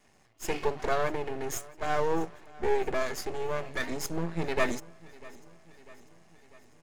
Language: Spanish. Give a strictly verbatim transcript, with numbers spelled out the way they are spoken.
se encontraban en un estado de degradación y vandalismo generalizado.